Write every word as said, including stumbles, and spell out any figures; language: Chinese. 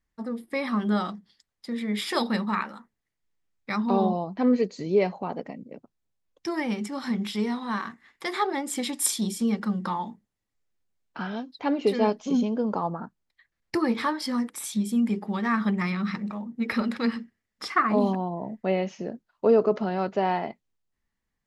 都非常的就是社会化了，然后哦，他们是职业化的感觉吧？对，就很职业化，但他们其实起薪也更高，啊，他们学就是嗯，校起薪更高吗？对，他们学校起薪比国大和南洋还高，你可能特别诧异。哦，我也是，我有个朋友在。